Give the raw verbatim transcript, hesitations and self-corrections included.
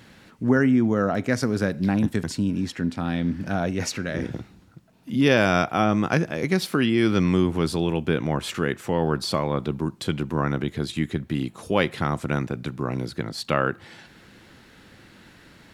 where you were. I guess it was at nine fifteen Eastern time uh, yesterday. Yeah. Yeah, um, I, I guess for you, the move was a little bit more straightforward, Salah to, to De Bruyne, because you could be quite confident that De Bruyne is going to start.